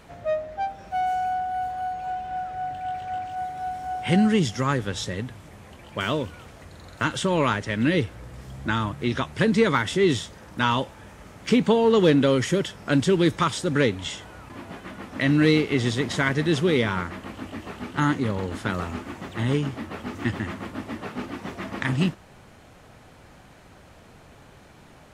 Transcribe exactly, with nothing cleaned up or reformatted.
Henry's driver said, "Well, that's all right, Henry. Now, he's got plenty of ashes. Now, keep all the windows shut until we've passed the bridge." Henry is as excited as we are. Aren't you, old fella? Eh? And he